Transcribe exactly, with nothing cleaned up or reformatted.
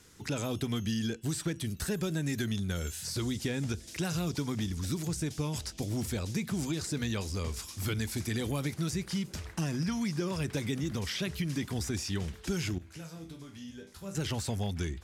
Clara Automobile vous souhaite une très bonne année deux mille neuf. Ce week-end, Clara Automobile vous ouvre ses portes pour vous faire découvrir ses meilleures offres. Venez fêter les rois avec nos équipes. Un louis d'or est à gagner dans chacune des concessions. Peugeot, Clara Automobile, trois agences en Vendée.